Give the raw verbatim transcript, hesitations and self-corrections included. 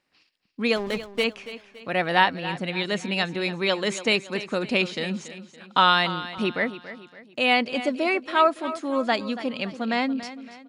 realistic, whatever that means. And if you're listening, I'm doing realistic with quotations on paper. And it's a very powerful tool that you can implement